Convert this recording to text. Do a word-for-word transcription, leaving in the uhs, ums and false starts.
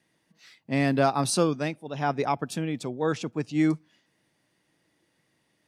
And uh, I'm so thankful to have the opportunity to worship with you.